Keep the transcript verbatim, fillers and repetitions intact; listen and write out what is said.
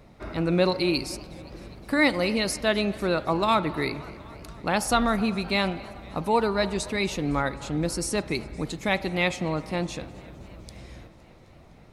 and the Middle East. Currently, he is studying for a law degree. Last summer, he began a voter registration march in Mississippi, which attracted national attention.